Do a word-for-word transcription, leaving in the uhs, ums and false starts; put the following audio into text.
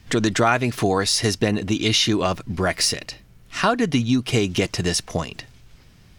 The driving force has been the issue of Brexit. How did the U K get to this point?